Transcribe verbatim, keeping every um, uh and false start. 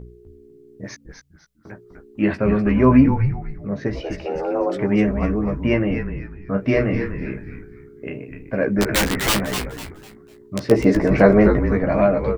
Es, es, es, y hasta donde yo vi, no sé si es que, que bien o alguno tiene, no tiene eh, eh, tra- de tradición ahí. No sé si es que realmente fue grabada